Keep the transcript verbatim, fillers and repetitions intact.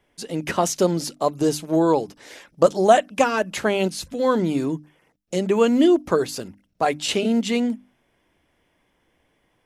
and customs of this world, but let God transform you into a new person by changing